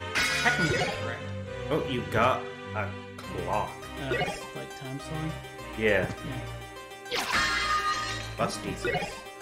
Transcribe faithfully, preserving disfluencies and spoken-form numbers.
Technically correct. Oh, you got a clock. Uh, it's like time slowing? Yeah. Yeah. Busty.